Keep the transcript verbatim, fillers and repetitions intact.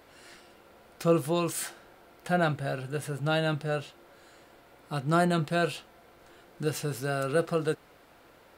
twelve volts, ten ampere. This is nine ampere. At nine ampere, this is the ripple that